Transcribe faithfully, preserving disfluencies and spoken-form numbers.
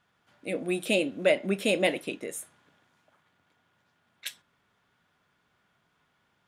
We can't, we can't medicate this.